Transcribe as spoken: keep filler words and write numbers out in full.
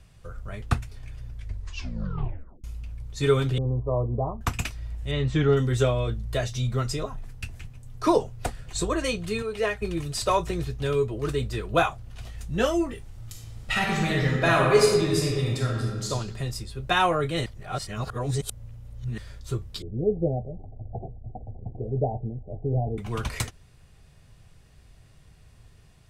right? Sudo npm install debug and sudo install dash g grunt cli. Cool. So what do they do exactly? We've installed things with Node, but what do they do? Well, Node, Package Manager, and Bower basically do the same thing in terms of installing dependencies. But Bower, again, so give me an example. Go to documents. I'll see how they work.